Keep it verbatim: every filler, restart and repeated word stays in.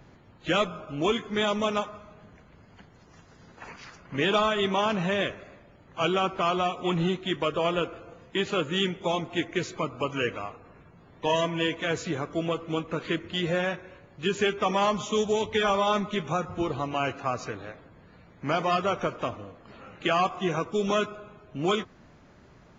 जब मुल्क में अमन, मेरा ईमान है अल्लाह ताला उन्हीं की बदौलत इस अजीम कौम की किस्मत बदलेगा। कौम ने एक ऐसी हुकूमत मुंतखब की है जिसे तमाम सूबों के अवाम की भरपूर हमायत हासिल है। मैं वादा करता हूं कि आपकी हुकूमत मुल्क